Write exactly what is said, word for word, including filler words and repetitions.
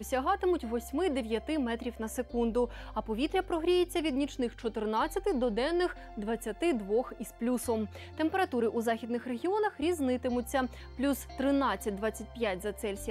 сягатимуть восьми-дев'яти метрів на секунду, а повітря прогріється від нічних чотирнадцяти до денних двадцяти двох із плюсом. Температури у західних регіонах різнитимуться – плюс тринадцять - двадцять п'ять за Цельсієм